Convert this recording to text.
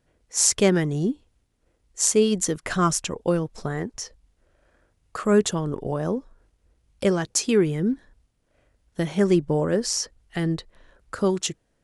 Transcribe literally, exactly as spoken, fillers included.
Skemony, seeds of castor oil plant, croton oil, elaterium, the Helleborus and colchicum.